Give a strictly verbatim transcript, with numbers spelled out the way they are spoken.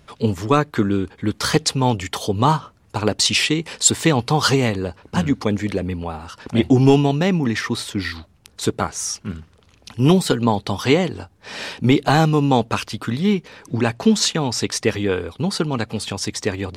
On voit que le, le traitement du trauma par la psyché se fait en temps réel, pas mmh. du point de vue de la mémoire, mais oui. au moment même où les choses se jouent, se passent. Mmh. Non seulement en temps réel, mais à un moment particulier où la conscience extérieure, non seulement la conscience extérieure